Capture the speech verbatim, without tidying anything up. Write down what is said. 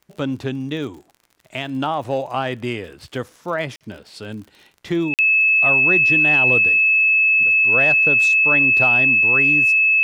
open to new and novel ideas, to freshness, and to originality. The breath of springtime breathes